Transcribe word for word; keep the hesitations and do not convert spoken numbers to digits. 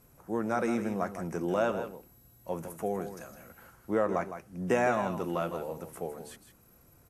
We're not even like in the level of the forest down there. We are like down the level of the forest.